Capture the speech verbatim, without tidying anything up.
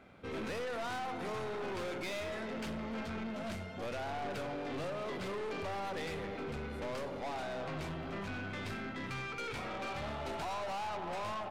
And there I'll go again, but I don't love nobody for a while. All I want